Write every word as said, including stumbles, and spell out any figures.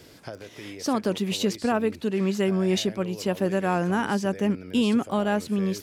Są to oczywiście sprawy, którymi zajmuje się Policja Federalna, a zatem im oraz Ministerstwu